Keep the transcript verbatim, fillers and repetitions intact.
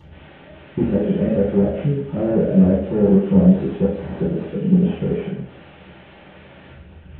He attended anti-corruption, higher and electoral reforms, accepted civil administration.